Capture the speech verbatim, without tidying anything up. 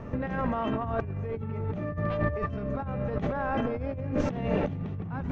Now my heart is aching, it's about to drive me insane.